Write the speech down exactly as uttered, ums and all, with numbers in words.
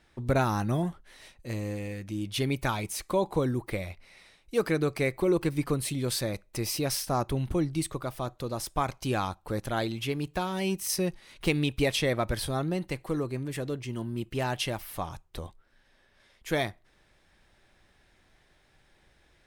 brano eh, di Jamie Tights, Coco e Luque. Io credo che Quello che vi consiglio sette sia stato un po' il disco che ha fatto da spartiacque tra il Jamie Tights, che mi piaceva personalmente, e quello che invece ad oggi non mi piace affatto. Cioè,